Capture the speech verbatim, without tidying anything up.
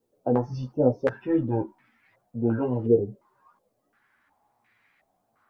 a nécessité un cercueil de de long environ.